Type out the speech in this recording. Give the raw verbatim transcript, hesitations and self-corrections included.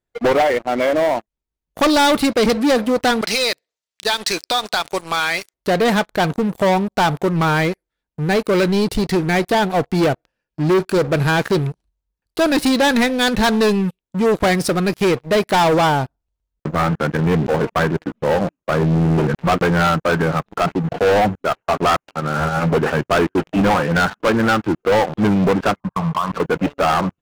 บ่ได้หาแน่นอนคนลาวที่ไปเฮ็ดเวียกอยู่ต่างประเทศอย่างถูกต้องตามกฎหมายจะได้รับการคุ้มครองตามกฎหมายในกรณีที่ถูกนายจ้างเอาเปรียบหรือเกิดปัญหาขึ้นเจ้าหน้าที่ด้านแรงงานท่านหนึ่งอยู่แขวงสวรรณเขตได้กล่าวว่ารัฐบาลจะจะเน้นบ่ให้ไปที่สิบสองไปมีบัตรแรงงานไปได้รับการคุ้มครองจากภาครัฐนะบ่ได้ให้ไปคือที่น้อยนะไปในนามถูกต้องหนึ่งบนการทำงานเขาจะติดตาม